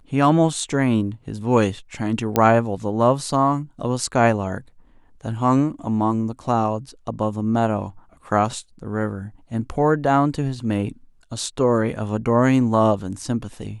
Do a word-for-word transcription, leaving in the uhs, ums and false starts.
He almost strained his voice, trying to rival the love song of a skylark that hung among the clouds above a meadow across the river, and poured down to his mate a story of adoring love and sympathy.